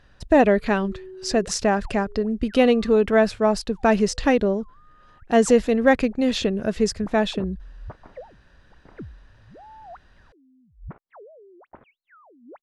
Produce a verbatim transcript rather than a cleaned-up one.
"It's better, Count," said the staff captain, beginning to address Rostov by his title, as if in recognition of his confession.